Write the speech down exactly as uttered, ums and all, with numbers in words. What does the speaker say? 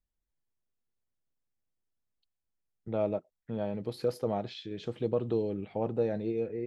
لا لا، يعني بص يا اسطى معلش، شوف لي برضو الحوار ده يعني ايه.